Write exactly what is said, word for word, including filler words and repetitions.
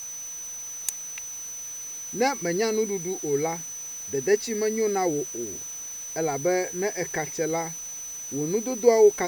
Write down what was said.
Ne mènya nuɖuɖu o la, dedetsi menyo na wò o, elabe ne èka tse la, wò nudodoawo katã